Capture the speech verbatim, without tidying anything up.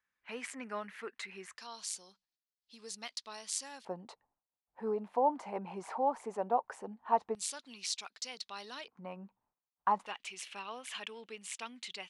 Hastening on foot to his castle, he was met by a servant, who informed him his horses and oxen had been suddenly struck dead by lightning, and that his fowls had all been stung to death